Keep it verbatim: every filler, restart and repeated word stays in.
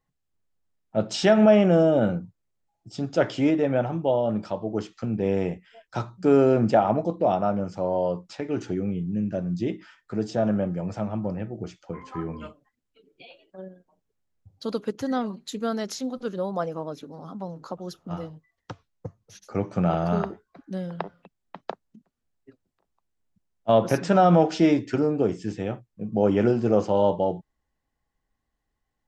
아, 치앙마이는 진짜 기회 되면 한번 가보고 싶은데 가끔 이제 아무것도 안 하면서 책을 조용히 읽는다든지 그렇지 않으면 명상 한번 해보고 싶어요, 조용히. 음, 저도 베트남 주변에 친구들이 너무 많이 가가지고 한번 가보고 아, 싶은데 그렇구나. 그, 네. 어, 그렇습니다. 베트남 혹시 들은 거 있으세요? 뭐 예를 들어서 뭐